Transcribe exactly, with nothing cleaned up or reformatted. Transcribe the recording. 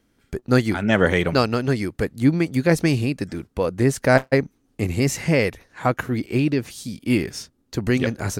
But not you. I never hate him. No, no, no, you. But you may, you guys may hate the dude, but this guy in his head, how creative he is to bring yep. in as